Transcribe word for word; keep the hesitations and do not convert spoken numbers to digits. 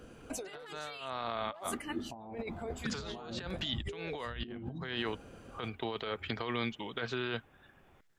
那只是说相比中国而言，不会有很多的评头论足，但是